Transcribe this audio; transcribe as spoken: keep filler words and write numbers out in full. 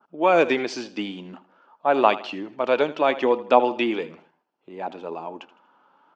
"Worthy Missus Dean, I like you, but I don't like your double-dealing," he added aloud.